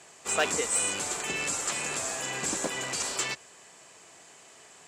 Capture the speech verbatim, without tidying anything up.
It's like this.